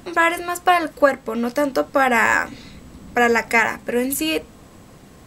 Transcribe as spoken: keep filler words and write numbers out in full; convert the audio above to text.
comprar es más para el cuerpo, no tanto para, para la cara, pero en sí